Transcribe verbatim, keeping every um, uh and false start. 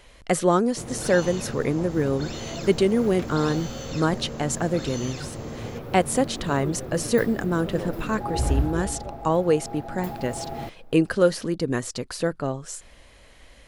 As long as the servants were in the room, the dinner went on much as other dinners. At such times, a certain amount of hypocrisy must always be practiced in closely domestic circles.